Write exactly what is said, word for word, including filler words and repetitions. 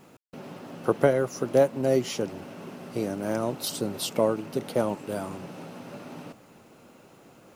"Prepare for detonation," he announced and started the countdown.